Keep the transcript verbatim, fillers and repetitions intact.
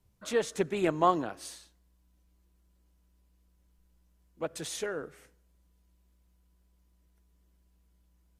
just to be among us, but to serve.